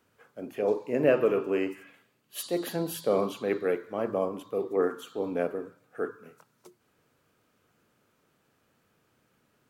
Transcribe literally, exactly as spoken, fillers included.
until inevitably sticks and stones may break my bones, but words will never hurt me.